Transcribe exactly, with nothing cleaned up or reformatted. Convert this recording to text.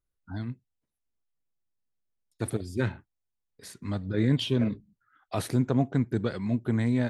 فاهم؟ استفزها. ما تبينش ان اصل انت ممكن تبقى، ممكن هي